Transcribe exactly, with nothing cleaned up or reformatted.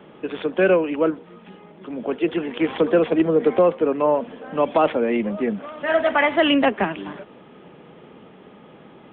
Yo soy soltero, igual como cualquier chico que es soltero salimos entre todos, pero no, no pasa de ahí, ¿me entiendes? ¿Pero te parece linda Carla?